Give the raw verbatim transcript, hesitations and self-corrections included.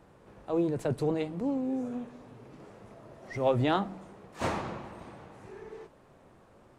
Ah oui, là, ça a tourné. Bouh. Je reviens.